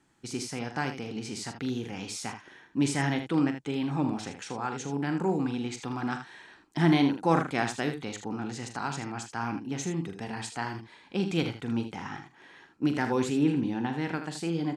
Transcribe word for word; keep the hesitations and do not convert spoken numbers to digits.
ja taiteellisissa piireissä, missä hänet tunnettiin homoseksuaalisuuden ruumiillistomana, hänen korkeasta yhteiskunnallisesta asemastaan ja syntyperästään ei tiedetty mitään, mitä voisi ilmiönä verrata siihen,